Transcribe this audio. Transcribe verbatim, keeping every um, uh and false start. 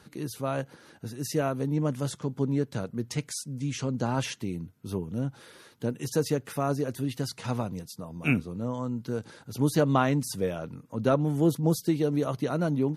ist, weil es ist ja, wenn jemand was komponiert hat mit Texten, die schon dastehen, so, ne, dann ist das ja quasi, als würde ich das covern jetzt nochmal, mhm. so, ne, und äh, das muss ja meins werden. Und da muss, musste ich irgendwie auch die anderen Jungs